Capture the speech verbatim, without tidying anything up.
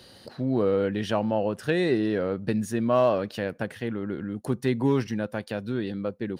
Coup, heu, légèrement en retrait et heu, Benzema, heu, qui a attaquerait le le le côté gauche d'une attaque à deux et Mbappé le